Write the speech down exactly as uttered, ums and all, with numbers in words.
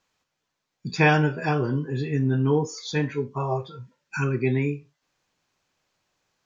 The town of Allen is in the north-central part of Allegheny.